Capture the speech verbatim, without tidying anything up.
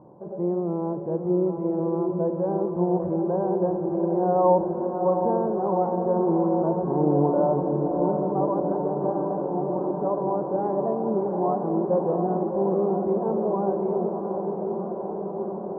شديد فجاسوا خلال الديار وكان وعدا مفعولا ثم رددنا لكم الكرة عليهم وأمددناكم بأموال